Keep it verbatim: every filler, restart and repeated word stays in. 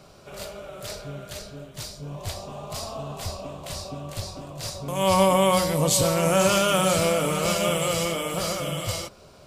آه حسین